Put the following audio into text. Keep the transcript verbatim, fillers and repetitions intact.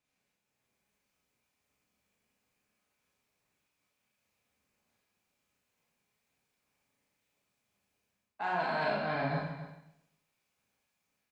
อ่าอ่าอ่า